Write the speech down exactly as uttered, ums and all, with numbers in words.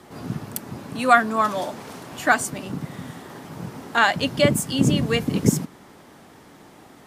You are normal. Trust me. Uh, it gets easy with experience.